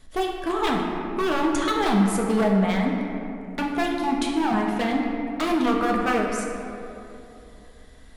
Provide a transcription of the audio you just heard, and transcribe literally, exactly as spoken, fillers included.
"Thank God! We're on time," said the young man. "And thank you too, my friend, and your good hopes.